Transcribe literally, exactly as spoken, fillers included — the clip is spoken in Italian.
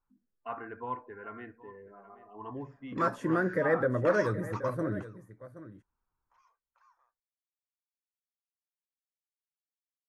apre le porte veramente a una musica. Ma ci mancherebbe, ma guarda che questi qua sono gli, questi qua sono gli